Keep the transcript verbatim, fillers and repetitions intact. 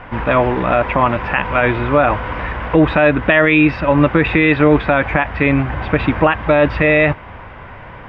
they'll uh, try and attack those as well. Also the berries on the bushes are also attracting especially blackbirds here.